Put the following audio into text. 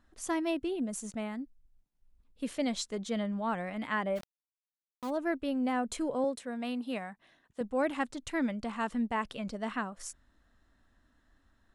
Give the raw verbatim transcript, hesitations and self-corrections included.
"Perhaps I may be, Missus Mann." He finished the gin and water and added, "Oliver being now too old to remain here, the board have determined to have him back into the house."